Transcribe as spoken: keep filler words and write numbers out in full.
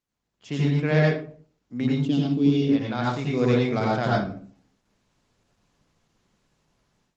chili crab, min chiang kui, and nasi goreng belacan.